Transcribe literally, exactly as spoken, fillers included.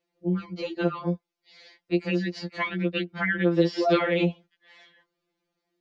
Wendigo, because it's kind of a big part of this story.